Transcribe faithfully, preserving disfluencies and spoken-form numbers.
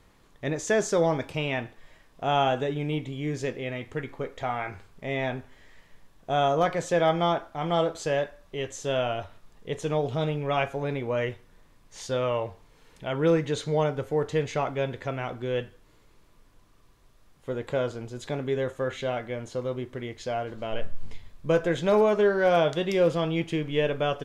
And it says so on the can uh, that you need to use it in a pretty quick time. And uh, like I said, I'm not I'm not upset. It's uh it's an old hunting rifle anyway, so I really just wanted the four ten shotgun to come out good for the cousins. It's going to be their first shotgun, so they'll be pretty excited about it. But there's no other uh, videos on YouTube yet about the